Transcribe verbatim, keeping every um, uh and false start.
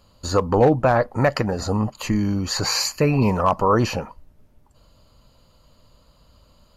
is a blowback mechanism to sustain operation.